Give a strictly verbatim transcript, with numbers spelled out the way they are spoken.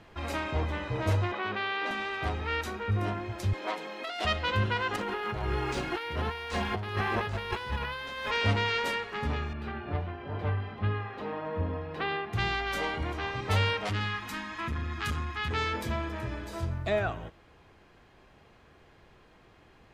L